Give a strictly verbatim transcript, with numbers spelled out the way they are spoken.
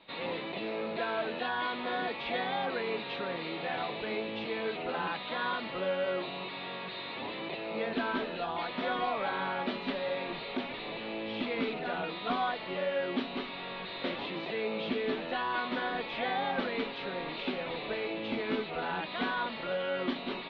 If you go down the cherry tree, they'll beat you black and blue. You don't like your auntie, she don't like you. If she sees you down the cherry tree, she'll beat you black and blue.